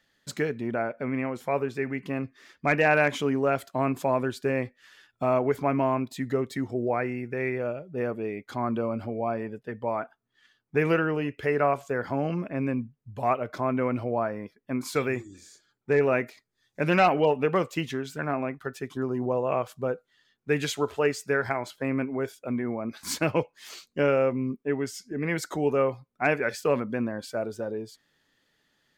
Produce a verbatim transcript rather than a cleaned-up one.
It's good, dude. I, I mean, it was Father's Day weekend. My dad actually left on Father's Day uh, with my mom to go to Hawaii. They uh, they have a condo in Hawaii that they bought. They literally paid off their home and then bought a condo in Hawaii. And so they Jeez. they like, and they're not well. They're both teachers. They're not like particularly well off, but they just replaced their house payment with a new one. So um, it was. I mean, it was cool though. I I still haven't been there, as sad as that is.